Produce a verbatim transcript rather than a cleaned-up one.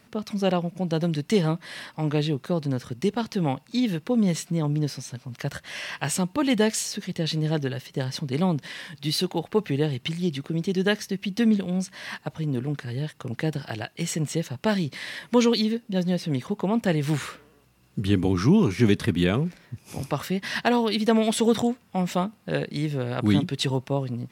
Partons à la rencontre d'un homme de terrain engagé au cœur de notre département, Yves Pommiès, né en mille neuf cent cinquante-quatre à Saint-Paul-les-Dax, secrétaire général de la Fédération des Landes du Secours Populaire et pilier du comité de Dax depuis deux mille onze, après une longue carrière comme cadre à la S N C F à Paris. Bonjour Yves, bienvenue à ce micro, comment allez-vous ? Bien bonjour, je vais très bien. Bon, parfait. Alors évidemment, on se retrouve enfin, euh, Yves, après oui. un petit report, une,